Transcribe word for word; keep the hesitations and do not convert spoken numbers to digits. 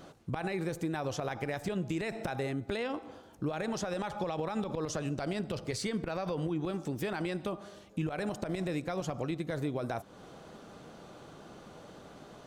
van a ir destinados a la creación directa de empleo. Lo haremos además colaborando con los ayuntamientos, que siempre ha dado muy buen funcionamiento, y lo haremos también dedicados a políticas de igualdad.